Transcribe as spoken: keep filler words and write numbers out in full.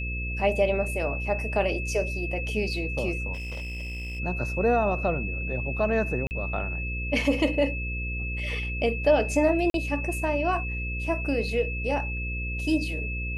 書いてありますよ。ひゃくからいちを引いたきゅうじゅうきゅう。そうそうそう。なんかそれはわかるんだよね。他のやつはよくわからない。えっと、ちなみにひゃくさいはひゃくじゅうやきゅうじゅう